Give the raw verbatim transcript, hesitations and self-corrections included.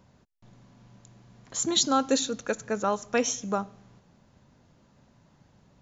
смешно ты шутка сказал спасибо